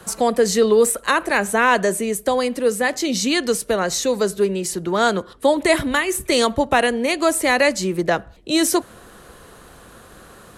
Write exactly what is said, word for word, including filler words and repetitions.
As contas de luz atrasadas e estão entre os atingidos pelas chuvas do início do ano vão ter mais tempo para negociar a dívida. Isso